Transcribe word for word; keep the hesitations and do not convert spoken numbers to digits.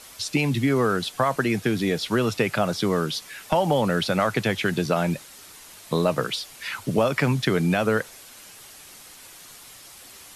esteemed viewers, property enthusiasts, real estate connoisseurs, homeowners, and architecture and design lovers. Welcome to another